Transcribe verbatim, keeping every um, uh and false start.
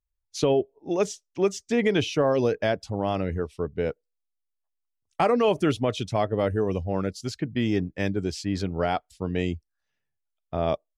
So let's let's dig into Charlotte at Toronto here for a bit. I don't know if there's much to talk about here with the Hornets. This could be an end of the season wrap for me. Uh,